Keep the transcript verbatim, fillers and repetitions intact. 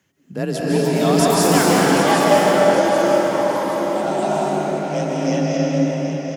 That is really awesome.